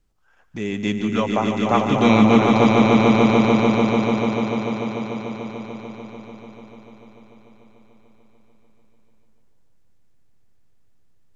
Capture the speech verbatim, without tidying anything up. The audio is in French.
Des, des douleurs partout, partout dans, dans le corps.